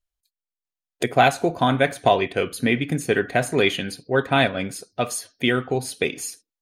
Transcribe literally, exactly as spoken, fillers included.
The classical convex polytopes may be considered tessellations, or tilings, of spherical space.